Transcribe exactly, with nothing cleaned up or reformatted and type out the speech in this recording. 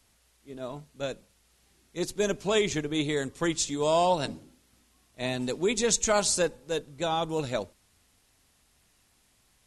you know. But it's been a pleasure to be here and preach to you all, and and we just trust that, that God will help.